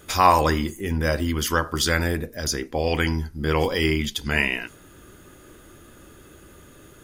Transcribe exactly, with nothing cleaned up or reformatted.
Polly in that he was represented as a balding, middle-aged man.